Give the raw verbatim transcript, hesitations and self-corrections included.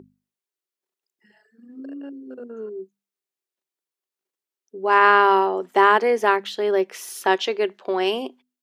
Ooh. Wow, that is actually like such a good point.